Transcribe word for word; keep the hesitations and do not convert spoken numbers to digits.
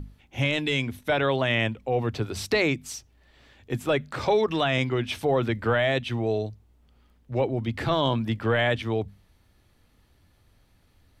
handing federal land over to the states. It's like code language for the gradual, what will become the gradual